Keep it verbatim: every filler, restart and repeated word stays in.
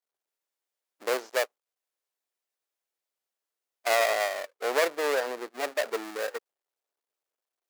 بالظبط. آه وبرضه يعني بيتنبأ بال